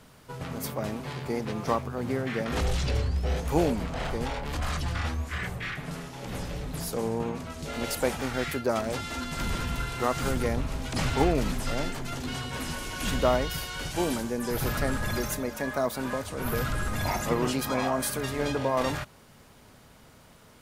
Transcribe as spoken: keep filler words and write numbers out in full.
That's fine. Okay, then drop it right here again. Boom! Okay. So, I'm expecting her to die. Drop her again. Boom! Right? She dies. Boom! And then there's a ten. That's my ten thousand bucks right there. I'll release my monsters here in the bottom.